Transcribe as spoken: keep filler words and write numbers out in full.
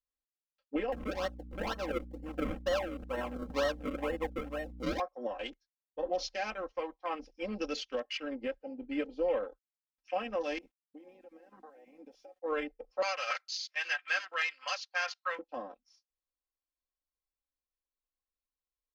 We also want the wireless to be themselves then rather than able to block light, but will scatter photons into the structure and get them to be absorbed. Finally, we need a membrane to separate the products, and that membrane must pass protons.